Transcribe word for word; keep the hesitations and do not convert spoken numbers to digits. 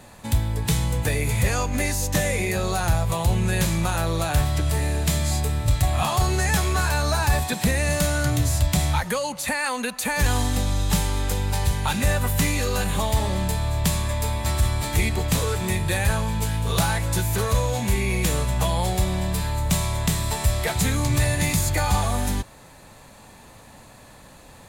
They help me stay alive. On them my life depends. On them my life depends. I go town to town, I never feel at home. People put me down, like to throw me a bone. Got too many scars.